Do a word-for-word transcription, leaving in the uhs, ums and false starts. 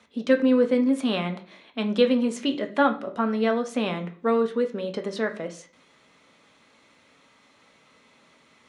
He took me within his hand, and giving his feet a thump upon the yellow sand, rose with me to the surface.